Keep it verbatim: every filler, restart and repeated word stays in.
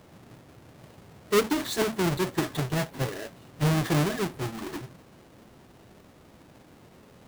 It takes something different to get there, and you can learn from them.